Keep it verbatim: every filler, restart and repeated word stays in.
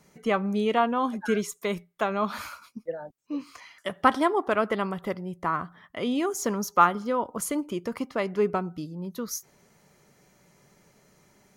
ti ammirano, esatto. Ti rispettano. Grazie. Parliamo però della maternità. Io, se non sbaglio, ho sentito che tu hai due bambini, giusto?